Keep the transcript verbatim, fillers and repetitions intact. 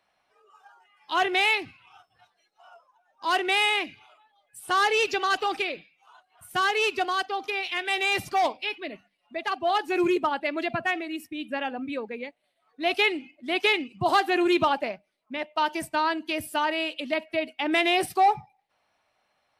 और मैं और मैं सारी जमातों के सारी जमातों के एमएनएस को, एक मिनट बेटा, बहुत जरूरी बात है, मुझे पता है मेरी स्पीच जरा लंबी हो गई है, लेकिन लेकिन बहुत जरूरी बात है। मैं पाकिस्तान के सारे इलेक्टेड एमएनएस को